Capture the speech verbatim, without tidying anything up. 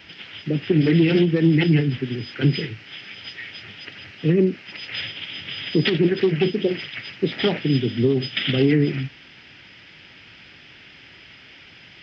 but to millions and millions in this country. And it was a little difficult to soften the blow by hearing.